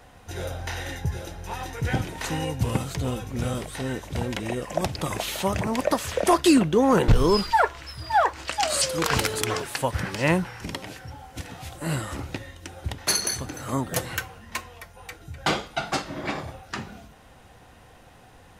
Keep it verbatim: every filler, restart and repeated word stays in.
Two bust up, nuts, and be up. What the fuck, man? What the fuck are you doing, dude? Stupid ass motherfucker, man. Damn. I'm fucking hungry.